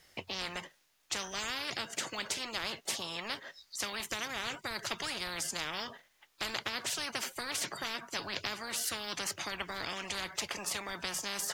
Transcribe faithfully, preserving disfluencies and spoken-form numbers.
in July of twenty nineteen, so we've been around for a couple of years now, and actually the first crop that we ever sold as part of our own direct-to-consumer business